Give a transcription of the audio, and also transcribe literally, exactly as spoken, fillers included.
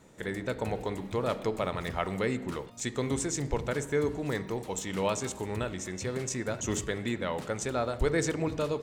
Acredita como conductor apto para manejar un vehículo. Si conduces sin portar este documento o si lo haces con una licencia vencida, suspendida o cancelada, puede ser multado